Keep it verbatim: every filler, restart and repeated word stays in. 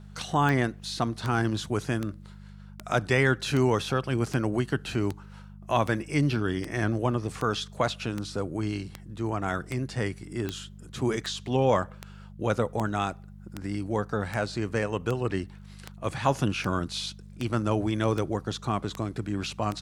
client sometimes within a day or two, or certainly within a week or two of an injury. And one of the first questions that we do on our intake is to explore whether or not the worker has the availability of health insurance, even though we know that workers' comp is going to be responsible